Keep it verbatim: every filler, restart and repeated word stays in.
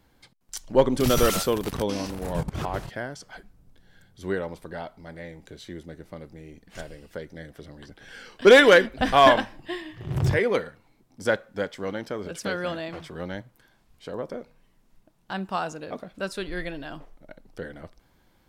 Welcome to another episode of the Colion Noir podcast. I, it was weird. I almost forgot my name because she was making fun of me having a fake name for some reason. But anyway, um, Taylor. Is that that's your real name, Taylor? That's my real name? name. That's your real name? Sure about that? I'm positive. Okay. That's what you're going to know. Right, fair enough.